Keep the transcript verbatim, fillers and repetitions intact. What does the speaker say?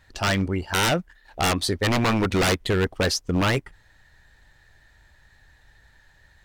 time we have. Um, so if anyone would like to request the mic,